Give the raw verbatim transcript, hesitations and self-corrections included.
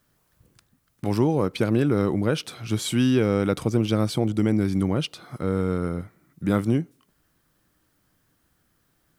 Bonjour, Pierre-Emile Umbrecht. Je suis euh, la troisième génération du domaine Zine Umbrecht. Euh, bienvenue.